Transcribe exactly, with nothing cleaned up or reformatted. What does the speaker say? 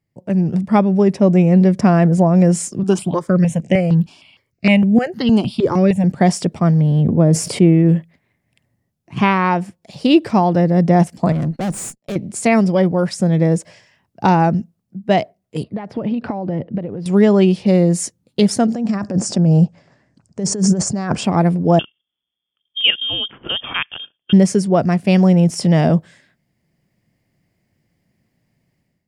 and probably till the end of time, as long as this law firm is a thing. And one thing that he always impressed upon me was to have, he called it a death plan. That's, it sounds way worse than it is. Um, but that's what he called it. But it was really his, if something happens to me, this is the snapshot of what, and this is what my family needs to know.